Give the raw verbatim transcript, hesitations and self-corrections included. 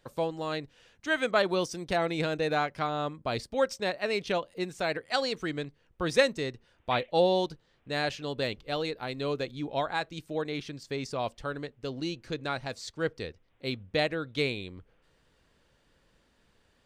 phone line, driven by Wilson County Hyundai dot com, by Sportsnet N H L insider Elliot Friedman, presented by Old National Bank. Elliot, I know that you are at the Four Nations Face-Off tournament. The league could not have scripted a better game